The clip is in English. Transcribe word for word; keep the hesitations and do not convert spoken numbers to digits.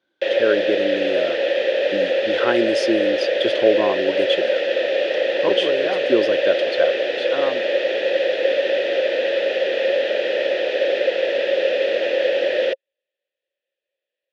Terry getting the, uh, the behind the scenes, just hold on, we'll get you there. Hopefully, Which, yeah. It feels like that's what's happening. So. Um,